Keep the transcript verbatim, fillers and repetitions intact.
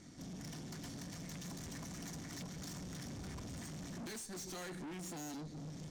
This historic reform